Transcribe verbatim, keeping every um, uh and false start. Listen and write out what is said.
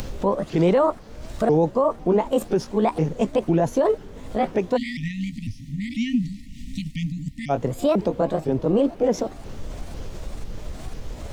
generó, provocó una especula, especulación respecto a la trescientos, cuatrocientos mil pesos.